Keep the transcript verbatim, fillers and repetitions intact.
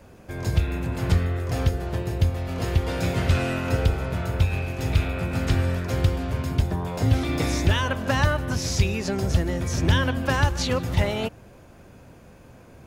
It's not about the seasons and it's not about your pain.